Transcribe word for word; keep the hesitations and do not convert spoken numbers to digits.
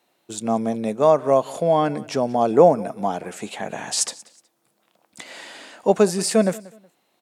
روزنامه نگار را خوان جمالون معرفی کرده است. اپوزیسیون